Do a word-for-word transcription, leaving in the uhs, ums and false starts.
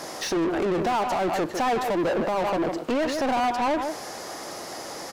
Dus inderdaad uit de tijd van de bouw van het eerste raadhuis